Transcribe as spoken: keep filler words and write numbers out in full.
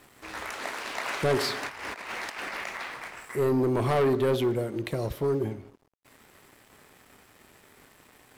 Thanks. In the Mojave Desert out in California,